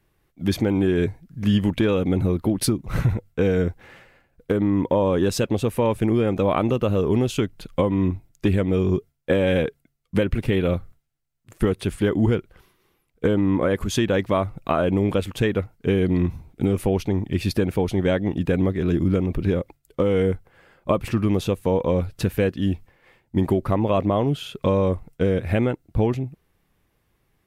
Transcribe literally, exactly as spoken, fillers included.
hvis man øh, lige vurderede, at man havde god tid. øh, øhm, og jeg satte mig så for at finde ud af, om der var andre, der havde undersøgt om det her med, at valgplakater førte til flere uheld. Øhm, og jeg kunne se, at der ikke var øh, nogen resultater, øh, noget forskning, eksisterende forskning, hverken i Danmark eller i udlandet på det her. Øh, og jeg besluttede mig så for at tage fat i min gode kammerat Magnus og øh, Herman Poulsen.